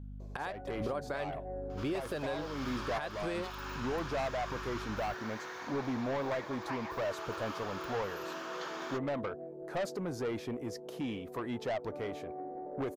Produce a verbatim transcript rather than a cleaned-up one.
Act Broadband, B S N L, Hathway. Your job application documents will be more likely to impress potential employers. Remember, customization is key for each application. With